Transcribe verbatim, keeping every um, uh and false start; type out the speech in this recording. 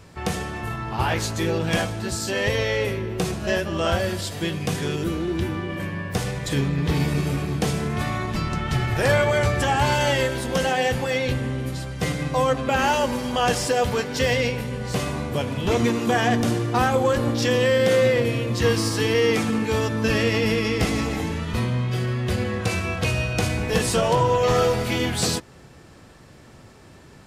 I still have to say that life's been good to me. There were times when I had wings or bound myself with chains, but looking back, I wouldn't change a single thing. This old world keeps